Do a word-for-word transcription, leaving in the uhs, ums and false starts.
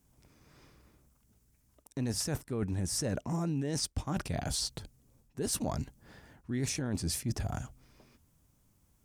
And as Seth Godin has said on this podcast, this one, reassurance is futile.